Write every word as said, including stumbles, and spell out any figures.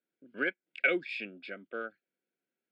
Rip Ocean Jumper.